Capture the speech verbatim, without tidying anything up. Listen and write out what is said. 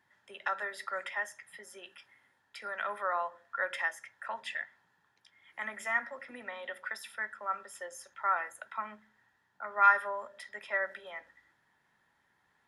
the other's grotesque physique to an overall grotesque culture. An example can be made of Christopher Columbus's surprise upon arrival to the Caribbean